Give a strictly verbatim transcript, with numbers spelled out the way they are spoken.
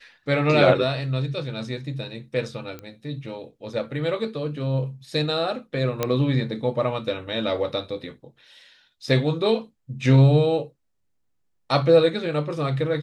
Pero no, la Claro. verdad, en una situación así del Titanic, personalmente, yo, o sea, primero que todo, yo sé nadar, pero no lo suficiente como para mantenerme en el agua tanto tiempo. Segundo, yo, a pesar de que soy una persona que